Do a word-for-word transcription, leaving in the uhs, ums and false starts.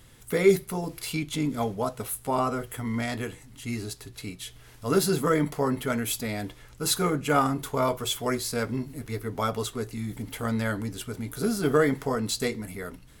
Faithful teaching of what the Father commanded Jesus to teach. Now this is very important to understand. Let's go to John twelve, verse forty-seven. If you have your Bibles with you, you can turn there and read this with me, because this is a very important statement here.